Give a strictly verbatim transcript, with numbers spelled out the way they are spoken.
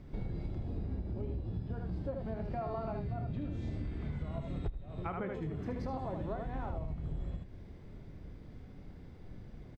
Well, you jerk the stick, man. It's got a lot of, a lot of juice. It's awesome. I bet you. It takes off like right now, though.